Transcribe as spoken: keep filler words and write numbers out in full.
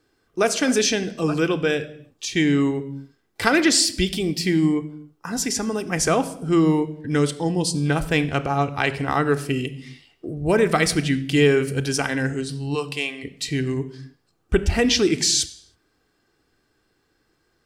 let's transition a little bit to kind of just speaking to, honestly, someone like myself who knows almost nothing about iconography. What advice would you give a designer who's looking to potentially explore